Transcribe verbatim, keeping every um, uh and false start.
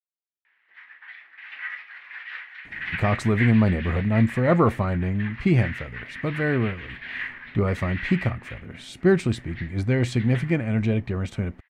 Peacocks living in my neighborhood, and I'm forever finding peahen feathers, but very rarely do I find peacock feathers. Spiritually speaking, is there a significant energetic difference between a